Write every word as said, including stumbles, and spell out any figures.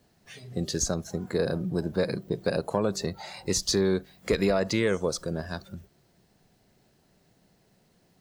into something um, with a bit, a bit better quality, is to get the idea of what's going to happen.